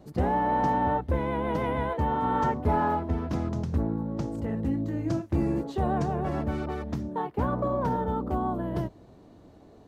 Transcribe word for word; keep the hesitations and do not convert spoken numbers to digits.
Step in a gap. Step into your future. Like Apple, I don't call it.